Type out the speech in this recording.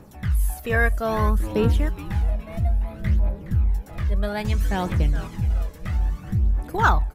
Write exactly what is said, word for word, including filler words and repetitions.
Spherical spaceship? The Millennium Falcon. Cool.